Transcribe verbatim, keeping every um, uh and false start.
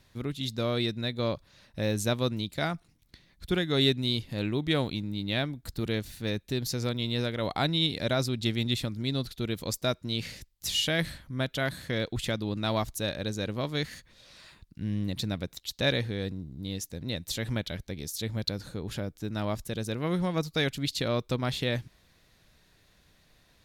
wrócić do jednego zawodnika, którego jedni lubią, inni nie, który w tym sezonie nie zagrał ani razu dziewięćdziesiąt minut, który w ostatnich trzech meczach usiadł na ławce rezerwowych, czy nawet czterech, nie jestem, nie, trzech meczach, tak jest, trzech meczach usiadł na ławce rezerwowych. Mowa tutaj oczywiście o Tomasie